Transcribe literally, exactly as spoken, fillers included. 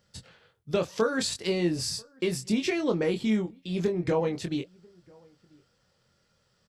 The first is, is D J LeMahieu even going to be